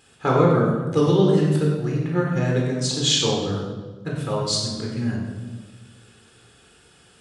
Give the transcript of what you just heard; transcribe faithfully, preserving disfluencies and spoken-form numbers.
However, the little infant leaned her head against his shoulder and fell asleep again.